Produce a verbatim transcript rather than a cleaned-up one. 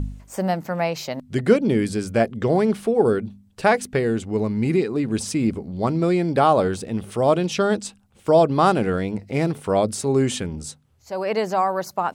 some information. The good news is that going forward, taxpayers will immediately receive one million dollars in fraud insurance, fraud monitoring, and fraud solutions. So it is our responsibility